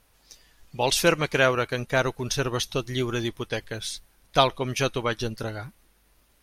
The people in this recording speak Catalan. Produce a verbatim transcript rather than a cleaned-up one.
Vols fer-me creure que encara ho conserves tot lliure d'hipoteques, tal com jo t'ho vaig entregar?